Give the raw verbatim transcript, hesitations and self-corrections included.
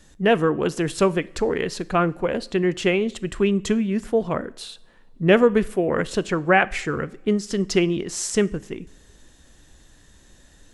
Never was there so victorious a conquest interchanged between two youthful hearts. Never before such a rapture of instantaneous sympathy.